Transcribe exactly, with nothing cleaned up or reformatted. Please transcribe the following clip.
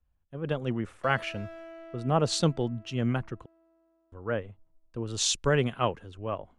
Evidently, refraction was not a simple geometrical array. There was a spreading out as well.